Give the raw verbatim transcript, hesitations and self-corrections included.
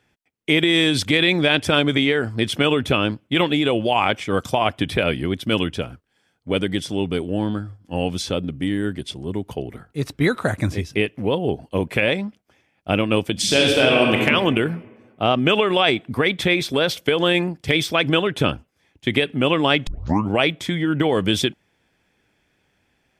It is getting that time of the year. It's Miller time. You don't need a watch or a clock to tell you. It's Miller time. Weather gets a little bit warmer. All of a sudden, the beer gets a little colder. It's beer cracking season. It, it whoa, okay. I don't know if it says that on the calendar. Uh, Miller Lite, great taste, less filling, tastes like Miller time. To get Miller Lite right to your door, visit